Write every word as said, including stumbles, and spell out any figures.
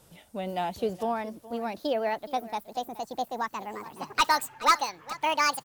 when uh, she was born, we weren't here. We were at the Pheasant Fest, but Jason said she basically walked out of her mother. So. Hi, folks. Welcome to Fur Dogs.